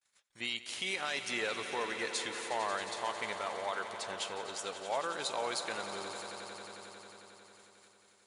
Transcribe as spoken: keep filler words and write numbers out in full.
The key idea before we get too far in talking about water potential is that water is always going to move